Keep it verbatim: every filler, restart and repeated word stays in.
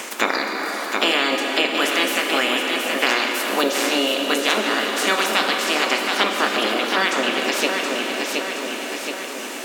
And it was basically that when she was younger, she always felt like she had to comfort me and encourage me because she